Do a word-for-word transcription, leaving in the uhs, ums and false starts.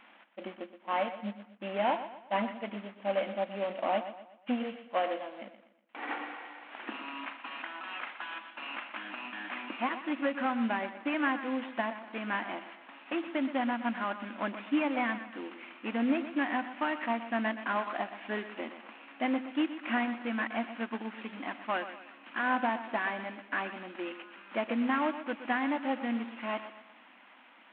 für diese Zeit mit dir. Danke für dieses tolle Interview und euch viel Freude damit. Herzlich willkommen bei SEMA Du statt SEMA F. Ich bin Jenna von Houten und hier lernst du, wie du nicht nur erfolgreich, sondern auch erfüllt bist. Denn es gibt kein SEMA F für beruflichen Erfolg, aber deinen eigenen Weg, der genau zu deiner Persönlichkeit